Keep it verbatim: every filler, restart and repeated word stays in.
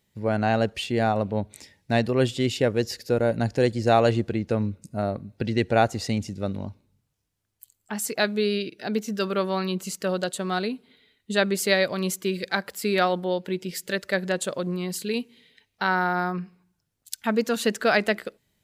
tvoja najlepšia alebo najdôležitejšia vec, ktorá, na ktorej ti záleží pri, tom, uh, pri tej práci v Senici dva nula? Asi, aby, aby tí dobrovoľníci z toho dačo mali, že aby si aj oni z tých akcií alebo pri tých stredkách dačo odniesli a aby to všetko aj tak